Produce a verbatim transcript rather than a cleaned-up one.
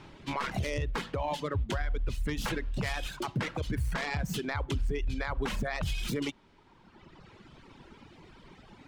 My head, the dog or the rabbit, the fish or the cat. I pick up it fast, and that was it, and that was that. Jimmy.